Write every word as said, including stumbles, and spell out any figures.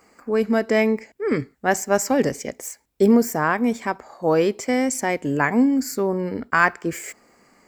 wo ich mir denke, hm, was, was soll das jetzt? Ich muss sagen, ich habe heute seit langem so eine Art Gefühl,